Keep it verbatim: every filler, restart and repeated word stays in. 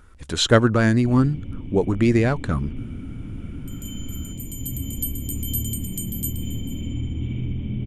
If discovered by anyone, what would be the outcome?